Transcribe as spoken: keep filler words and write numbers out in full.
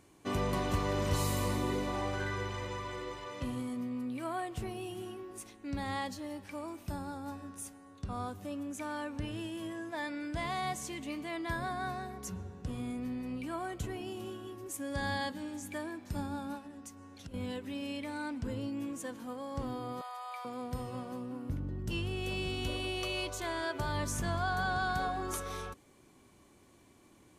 In your dreams, magical thoughts, all things are real unless you dream they're not. In your dreams, love is the plot, carried on wings of hope. Each of our souls